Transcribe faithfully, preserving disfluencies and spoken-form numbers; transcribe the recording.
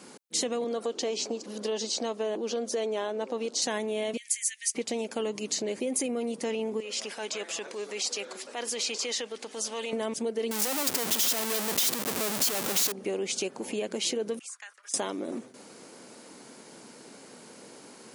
Trzeba unowocześnić, wdrożyć nowe urządzenia, napowietrzanie, więcej zabezpieczeń ekologicznych, więcej monitoringu, jeśli chodzi o przepływy ścieków. Bardzo się cieszę, bo to pozwoli nam zmodernizować to oczyszczanie, jednocześnie poprawić jakość odbioru ścieków i jakość środowiska tym samym.